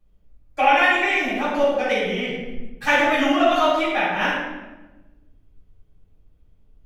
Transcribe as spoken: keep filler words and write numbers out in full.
ก่อนหน้านี้ไม่เห็นทำตัวปกติดีใครจะไปรู้แล้วว่าเขาคิดแบบนั้น